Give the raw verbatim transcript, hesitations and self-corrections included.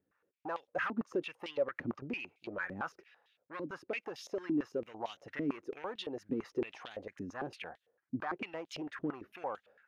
Now, how could such a thing ever come to be, you might ask? Well, despite the silliness of the law today, its origin is based in a tragic disaster. Back in nineteen twenty-four,